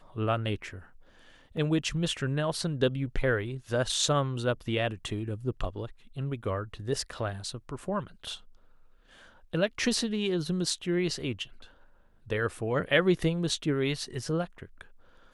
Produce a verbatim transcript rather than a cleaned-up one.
La Nature, in which Mister Nelson W. Perry thus sums up the attitude of the public in regard to this class of performance. Electricity is a mysterious agent. Therefore, everything mysterious is electric.